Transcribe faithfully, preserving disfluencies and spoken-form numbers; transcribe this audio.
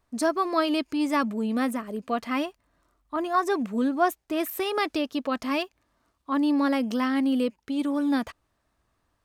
जब मैले पिज्जा भुइँमा झारीपठाएँ अनि अझ भुलवश् त्यसैमा टेकिपठाएँ अनि मलाई ग्लानीले पिरोल्न थाल्यो।